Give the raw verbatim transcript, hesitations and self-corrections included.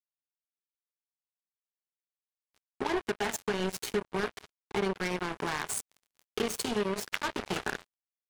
One of the best ways to work and engrave on glass is to use copy paper.